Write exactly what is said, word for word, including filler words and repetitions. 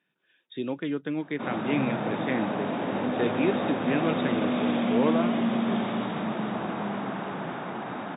sino que yo tengo que también en el presente seguir sirviendo al Señor con toda